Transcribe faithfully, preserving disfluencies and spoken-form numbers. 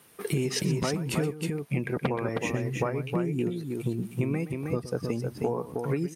Is bicubic interpolation widely used in image processing for research?